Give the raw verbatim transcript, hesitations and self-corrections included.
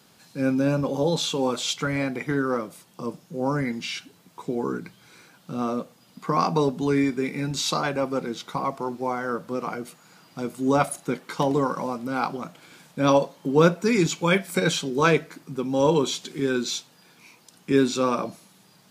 and then also a strand here of, of orange cord. Uh, probably the inside of it is copper wire, but I've I've left the color on that one. Now, what these whitefish like the most is is uh,